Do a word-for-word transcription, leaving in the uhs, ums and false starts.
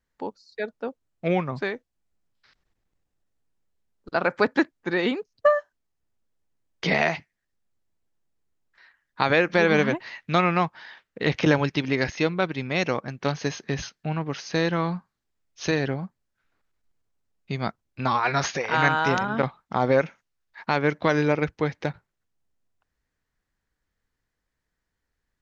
pues, ¿cierto? Uno. Sí. La respuesta es treinta. ¿Qué? A ver, espera, espera, espera. ¿What? No, no, no. Es que la multiplicación va primero. Entonces es uno por cero, cero y más. No, no sé, no Ah, entiendo. A ver, a ver cuál es la respuesta.